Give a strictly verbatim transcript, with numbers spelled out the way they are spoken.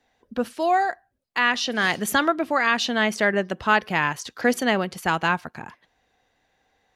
Before Ash and I, the summer before Ash and I started the podcast, Chris and I went to South Africa.